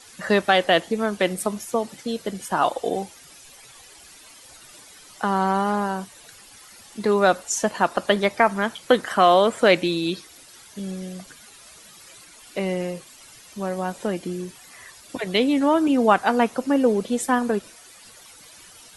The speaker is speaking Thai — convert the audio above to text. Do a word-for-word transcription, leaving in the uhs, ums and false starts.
เคยไปแต่ที่มันเป็นส้มๆที่เป็นเสาอ่าดูแบบสถาปัตยกรรมนะตึกเขาสวยดีอืมเออวัดวัดสวยดีเหมือนได้ยินว่ามีวัดอะไรก็ไม่รู้ที่สร้างโดย